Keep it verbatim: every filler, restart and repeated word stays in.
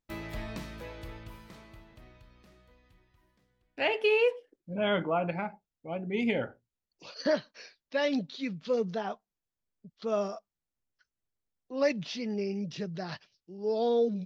Hey, Keith. Hey there, glad to have, glad to be here. Thank you for that, for listening to that long